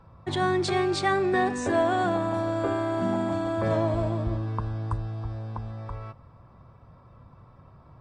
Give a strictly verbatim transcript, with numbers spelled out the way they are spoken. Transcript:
装坚强的走，